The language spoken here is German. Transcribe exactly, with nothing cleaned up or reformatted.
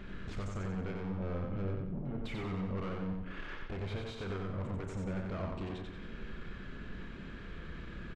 was da in den äh, Türen oder in der Geschäftsstelle auf dem Betzenberg da abgeht.